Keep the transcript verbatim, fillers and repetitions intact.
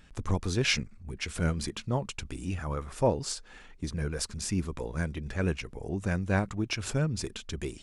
The proposition, which affirms it not to be, however false, is no less conceivable and intelligible than that which affirms it to be.